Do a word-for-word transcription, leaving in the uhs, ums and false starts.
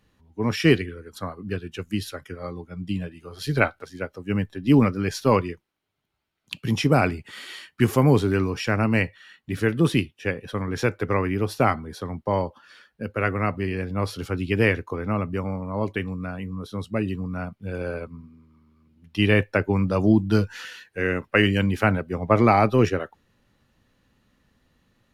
conoscete, credo che insomma abbiate già visto anche dalla locandina di cosa si tratta. Si tratta ovviamente di una delle storie principali più famose dello Shahnameh di Ferdowsi, cioè sono le sette prove di Rostam, che sono un po' eh, paragonabili alle nostre fatiche d'Ercole, no? L'abbiamo una volta in una, in una se non sbaglio in una eh, diretta con Davud eh, un paio di anni fa ne abbiamo parlato, c'era